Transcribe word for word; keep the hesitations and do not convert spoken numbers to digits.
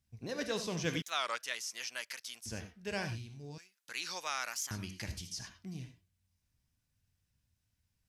Nevedel som, že vytvárate aj snežné krtince. Drahý môj, prihovára sa mi krtica. Nie.